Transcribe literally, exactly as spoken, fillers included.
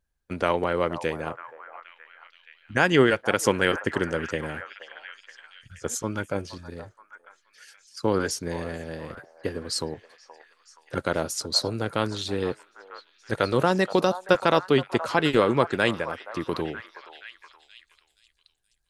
なんだお前はみたいな。何をやったらそんな寄ってくるんだみたいな。そんな感じで。そうですね。いやでもそう。だからそう、そんな感じで。だから野良猫だったからといって狩りはうまくないんだなっていうことを